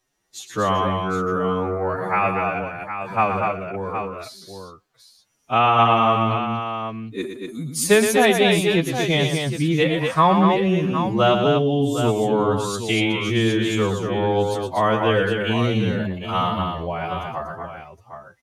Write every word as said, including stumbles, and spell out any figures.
stronger, or how that how, how that, that works. How that works. Um, it, since I didn't get the chance to beat it, how many levels or stages or worlds are there in um, Wild Heart?